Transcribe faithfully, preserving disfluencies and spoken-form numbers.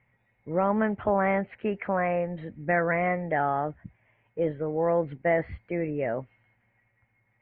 Roman Polanski claims Barrandov is the world's best studio.